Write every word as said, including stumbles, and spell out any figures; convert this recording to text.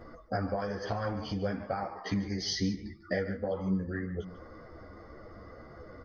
And by the time he went back to his seat, everybody in the room was